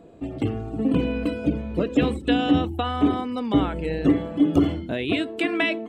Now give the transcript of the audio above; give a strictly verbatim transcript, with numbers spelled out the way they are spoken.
Put your stuff on the market. You can make